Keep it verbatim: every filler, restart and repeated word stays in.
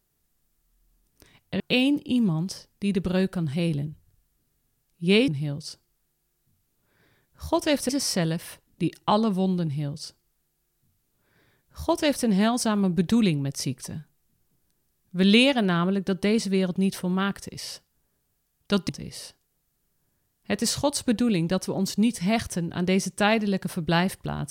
Er is één iemand die de breuk kan helen. Jezus heelt. God heeft Jezus zelf die alle wonden heelt. God heeft een heilzame bedoeling met ziekte. We leren namelijk dat deze wereld niet volmaakt is. Dat dit is. Het is Gods bedoeling dat we ons niet hechten aan deze tijdelijke verblijfplaats